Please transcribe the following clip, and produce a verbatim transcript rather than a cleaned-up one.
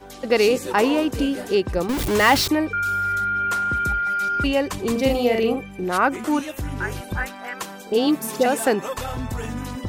नगरे ऐ ऐ टि एकं national engineering Nagpur AIIMS च सन्ति।